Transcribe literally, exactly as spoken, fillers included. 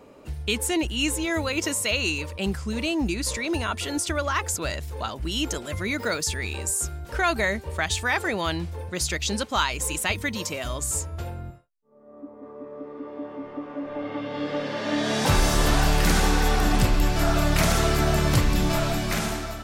It's an easier way to save, including new streaming options to relax with while we deliver your groceries. Kroger, fresh for everyone. Restrictions apply. See site for details.